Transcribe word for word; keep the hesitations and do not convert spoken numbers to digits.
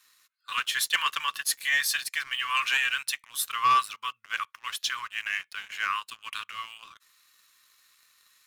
Ale čistě matematicky si vždycky zmiňoval, že jeden cyklus trvá zhruba dvě a půl až tři hodiny, takže já to odhaduju